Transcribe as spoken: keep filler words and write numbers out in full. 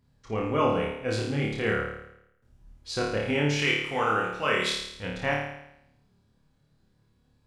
when welding, as it may tear. Set the hand-shaped corner in place and tap